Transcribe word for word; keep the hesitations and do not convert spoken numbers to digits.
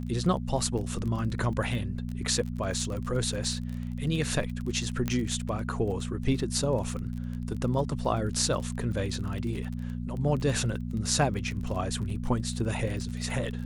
It is not possible for the mind to comprehend, except by a slow process, any effect which is produced by a cause repeated so often that the multiplier itself conveys an idea, not more definite than the savage implies when he points to the hairs of his head.